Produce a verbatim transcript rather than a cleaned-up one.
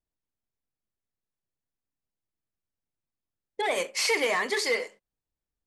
对，是这样，就是